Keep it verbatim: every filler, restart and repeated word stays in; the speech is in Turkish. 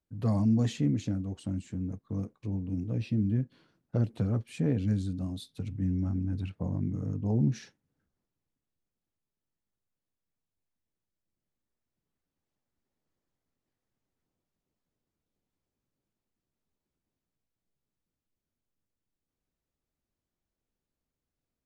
Dağın başıymış yani doksan üç yılında kı- kurulduğunda. Şimdi her taraf şey rezidanstır bilmem nedir falan böyle dolmuş.